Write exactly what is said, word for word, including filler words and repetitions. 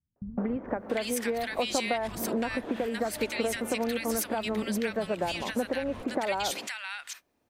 Bliska, która wiezie osobę na hospitalizację, która jest osobą niepełnosprawną i wjeżdża za darmo. Na terenie szpitala